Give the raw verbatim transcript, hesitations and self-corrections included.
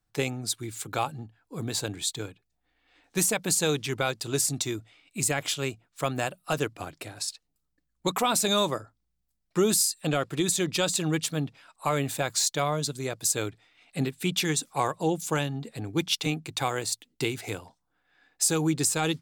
things we've forgotten or misunderstood. This episode you're about to listen to is actually from that other podcast. We're crossing over. Bruce and our producer, Justin Richmond, are in fact stars of the episode, and it features our old friend and Witch Taint guitarist, Dave Hill. So we decided